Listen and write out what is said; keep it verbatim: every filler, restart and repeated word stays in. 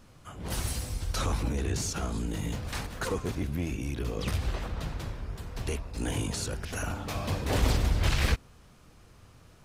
तो मेरे सामने कोई भी हीरो टिक नहीं सकता।